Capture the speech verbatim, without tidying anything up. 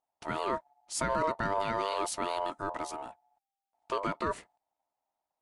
Твое самое наполняемое своими образами. Ты готов?